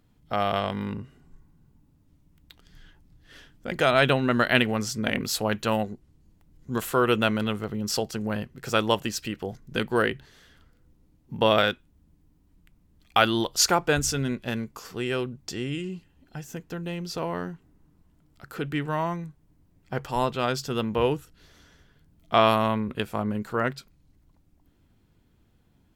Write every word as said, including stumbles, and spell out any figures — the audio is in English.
Um, thank God I don't remember anyone's name, so I don't refer to them in a very insulting way, because I love these people. They're great. But I lo- Scott Benson and, and Cleo D, I think their names are. I could be wrong. I apologize to them both um, if I'm incorrect.